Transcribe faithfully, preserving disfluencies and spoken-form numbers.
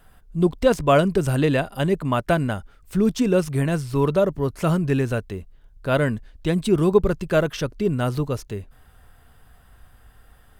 नुकत्याच बाळंत झालेल्या अनेक मातांना फ्लूची लस घेण्यास जोरदार प्रोत्साहन दिले जाते, कारण त्यांची रोगप्रतिकारक शक्ती नाजूक असते.